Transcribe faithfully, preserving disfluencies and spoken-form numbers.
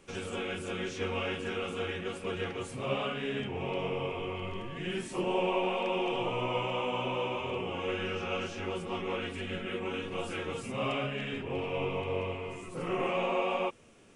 Завещевайте, разори, Господи, с нами, Бог, и слово, лежащего с благолетия не прибудет во всех с нами, Бог.